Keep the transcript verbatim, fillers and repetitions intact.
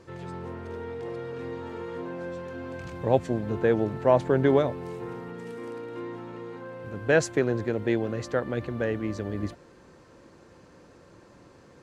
We're hopeful that they will prosper and do well. The best feeling is going to be when they start making babies and we these